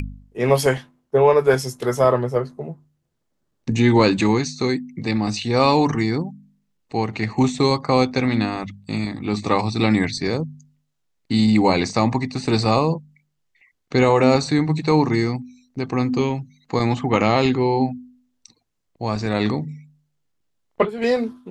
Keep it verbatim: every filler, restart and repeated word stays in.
Y no sé, tengo ganas de desestresarme, ¿sabes cómo? Yo igual, yo estoy demasiado aburrido porque justo acabo de terminar eh, los trabajos de la universidad y igual estaba un poquito estresado, pero ahora estoy un poquito aburrido. De pronto podemos jugar a algo o hacer algo. Parece bien.